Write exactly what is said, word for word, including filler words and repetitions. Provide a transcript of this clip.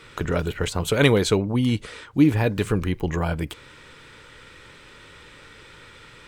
could drive this person home. So anyway, so we we've had different people drive the